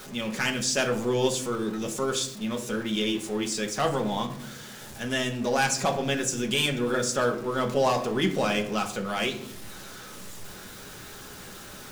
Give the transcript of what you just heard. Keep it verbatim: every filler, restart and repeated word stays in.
you know, kind of set of rules for the first, you know, thirty-eight, forty-six, however long. And then the last couple minutes of the game, we're going to start, we're going to pull out the replay left and right.